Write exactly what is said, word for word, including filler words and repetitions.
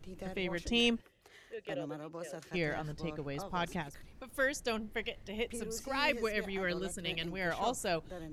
favorite team here on the Takeaways podcast. But first, don't forget to hit subscribe wherever you are listening, and we are also